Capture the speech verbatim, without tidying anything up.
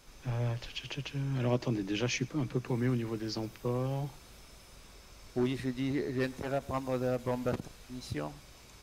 Euh, tcha, tcha, tcha. Alors attendez, déjà je suis un peu paumé au niveau des emports. Oui, je dis, j'ai intérêt à prendre de la bombe à munition.